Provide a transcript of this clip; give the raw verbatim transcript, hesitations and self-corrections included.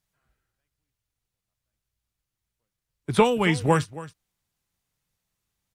It's always worse.